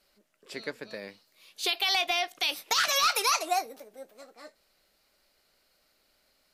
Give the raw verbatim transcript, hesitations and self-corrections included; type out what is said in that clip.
Chocolate. Chocolate.